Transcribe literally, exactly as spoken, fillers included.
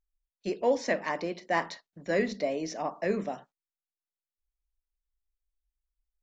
He also added that "those days are over".